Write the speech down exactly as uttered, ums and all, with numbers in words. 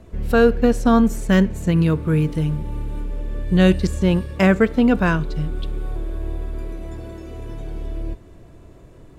Focus on sensing your breathing, noticing everything about it.